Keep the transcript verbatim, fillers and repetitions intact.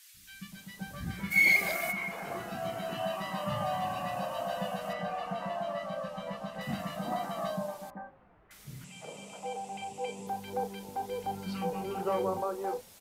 Załamanie